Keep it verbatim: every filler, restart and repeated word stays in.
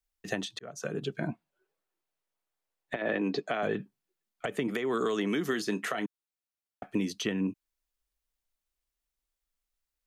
attention to outside of Japan. And uh, I think they were early movers in trying Japanese gin.